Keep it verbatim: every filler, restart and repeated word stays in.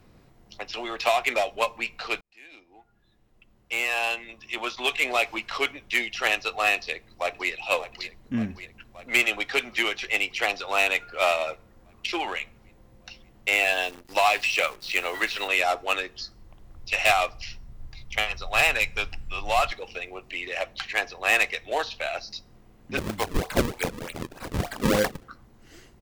And so we were talking about what we could do, and it was looking like we couldn't do transatlantic like we had hoped. Like we, mm. like we, like, meaning we couldn't do a, any transatlantic uh, touring and live shows. You know, originally I wanted to have transatlantic. The, the logical thing would be to have transatlantic at Morse Fest. This is before COVID.